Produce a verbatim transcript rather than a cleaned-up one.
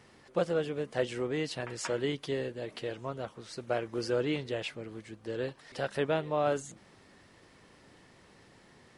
با توجه به تجربه چند ساله‌ای که در کرمان در خصوص برگزاری این جشنواره وجود داره، تقریبا ما از